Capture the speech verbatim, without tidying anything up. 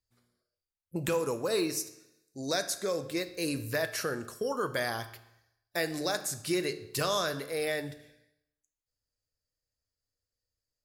go to waste. Let's go get a veteran quarterback and let's get it done. And